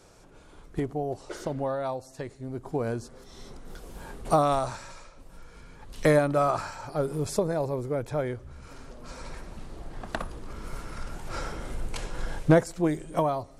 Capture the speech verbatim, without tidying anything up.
people somewhere else taking the quiz. Uh, and uh, uh, there was something else I was going to tell you. Next week, oh well,